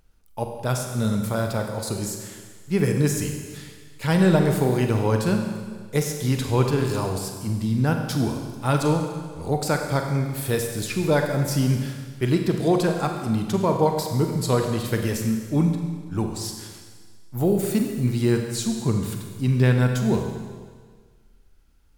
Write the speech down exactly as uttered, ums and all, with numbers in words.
Ob das an einem Feiertag auch so ist, wir werden es sehen. Keine lange Vorrede heute. Es geht heute raus in die Natur. Also Rucksack packen, festes Schuhwerk anziehen, belegte Brote ab in die Tupperbox, Mückenzeug nicht vergessen und los. Wo finden wir Zukunft in der Natur?